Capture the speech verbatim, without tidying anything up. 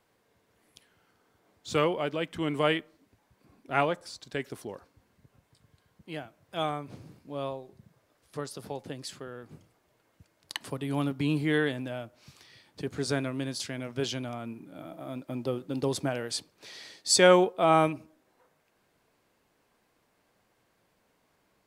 So I'd like to invite Alex to take the floor. Yeah, um, well, first of all, thanks for for the honor of being here and uh, to present our ministry and our vision on uh, on, on, those, on those matters. So, um,